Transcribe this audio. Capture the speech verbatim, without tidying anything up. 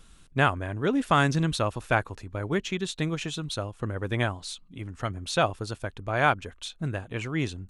Now man really finds in himself a faculty by which he distinguishes himself from everything else, even from himself as affected by objects, and that is reason.